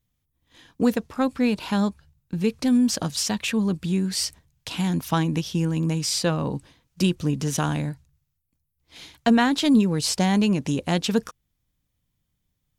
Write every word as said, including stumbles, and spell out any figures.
With appropriate help, victims of sexual abuse can find the healing they so deeply desire. Imagine you were standing at the edge of a cliff.